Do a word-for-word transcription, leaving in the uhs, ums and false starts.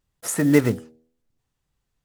نفس الليفل.